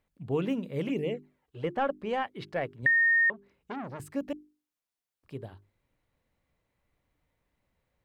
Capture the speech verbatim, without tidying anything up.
Bowling alley ᱨᱮ ᱞᱮᱛᱟᱲ ᱯᱮᱭᱟ ᱥᱴᱨᱟᱭᱤᱠ ᱧᱟᱢ ᱤᱧ ᱨᱟᱹᱥᱠᱟᱹᱛᱮ ᱠᱮᱫᱟ ᱾